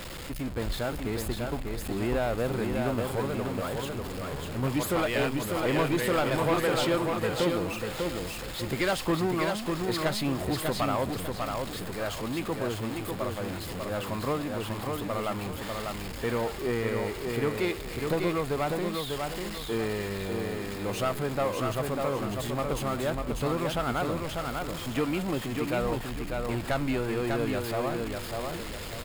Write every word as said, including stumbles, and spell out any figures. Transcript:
difícil pensar que este equipo pudiera haber rendido mejor de lo que lo ha hecho. Hemos visto la, hemos visto, hemos visto la mejor versión de todos. Si te quedas con uno, es casi injusto para otro. Si te quedas con Nico, pues es injusto para Fabián. Si te quedas con Rodri, pues es injusto para Lamine. Pero eh, creo que todos los debates eh, los ha afrontado, los ha afrontado con muchísima personalidad y todos los han ganado. Yo mismo he criticado el cambio de hoy de Oyarzabal.